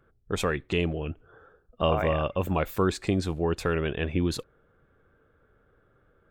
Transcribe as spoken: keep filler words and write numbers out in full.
or sorry, game one of oh, yeah. uh, of my first Kings of War tournament, and he was